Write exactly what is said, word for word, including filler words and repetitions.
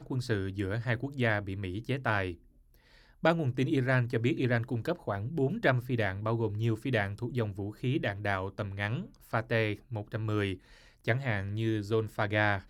quân sự giữa hai quốc gia bị Mỹ chế tài. Ba nguồn tin Iran cho biết Iran cung cấp khoảng bốn trăm phi đạn, bao gồm nhiều phi đạn thuộc dòng vũ khí đạn đạo tầm ngắn Fateh một trăm mười, chẳng hạn như Zolfaghar,